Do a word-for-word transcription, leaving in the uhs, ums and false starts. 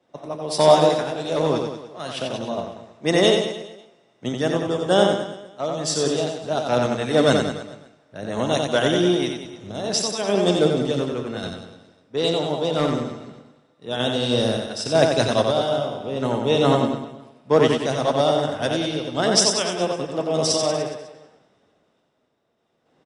أطلقوا صواريخ على اليهود ما شاء الله. من إيه؟ من جنوب لبنان أو من سوريا؟ لا، قالوا من اليمن، يعني هناك بعيد ما يستطيعون من جنوب لبنان، بينهم وبينهم يعني أسلاك كهرباء، وبينهم وبينهم برج كهرباء عريض، ما يستطيعون يطلقون الصواريخ.